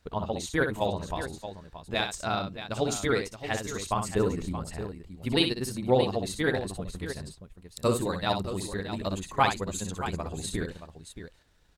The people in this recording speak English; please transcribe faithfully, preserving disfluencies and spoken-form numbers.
on the Holy Spirit who falls on the apostles, that um, the Holy Spirit has this responsibility that he once had. If you believe that this is the role of the Holy Spirit at this point to forgive sins, those who are endowed with the Holy Spirit lead others to Christ where their sins are forgiven by the Holy Spirit.